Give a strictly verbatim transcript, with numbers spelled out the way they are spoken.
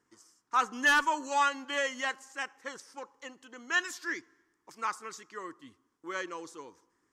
has never one day yet set his foot into the Ministry of National Security, where I now serve.